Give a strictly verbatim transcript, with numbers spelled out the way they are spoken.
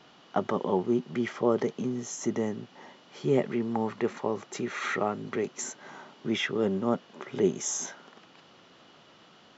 About A week before the incident he had removed the faulty front brakes which were not placed.